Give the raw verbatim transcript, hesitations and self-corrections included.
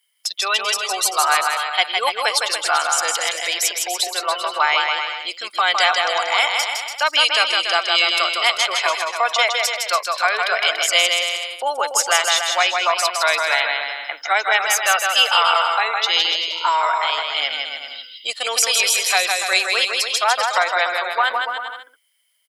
To join this course live, have your questions answered and be supported along the way, you can find out more at www.naturalhealthproject dot co dot nz forward slash weight loss program, and program is spelled P R O G R A M. You can also use the code FREEWEEK to try the program for one